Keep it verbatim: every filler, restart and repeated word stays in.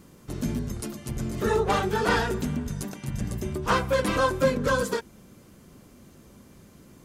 Through Wonderland, half a puff and goes the